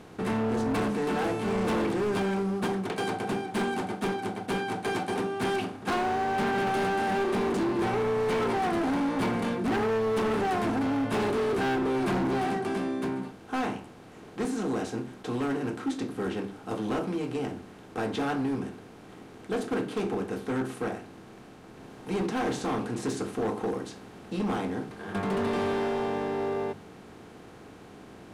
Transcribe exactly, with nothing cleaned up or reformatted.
There's nothing I can do. Hi, this is a lesson to learn an acoustic version of Love Me Again by John Newman. Let's put a capo at the third fret. The entire song consists of four chords: E minor,